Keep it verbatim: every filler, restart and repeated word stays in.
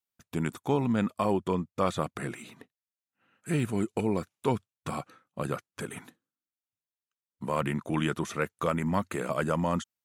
nyt kolmen auton tasapeliin. Ei voi olla totta, ajattelin. Vaadin kuljetusrekkaani Makea ajamaan